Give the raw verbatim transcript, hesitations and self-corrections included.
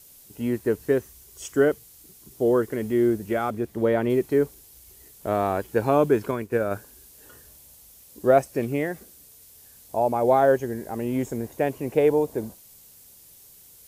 If you use the fifth strip, four is going to do the job just the way I need it to. Uh, the hub is going to rest in here. All my wires are going to, I'm going to use some extension cables to